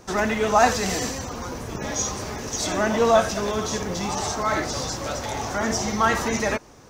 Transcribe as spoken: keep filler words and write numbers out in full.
Surrender your life to Him. Surrender your life to the Lordship of Jesus Christ. Friends, you might think that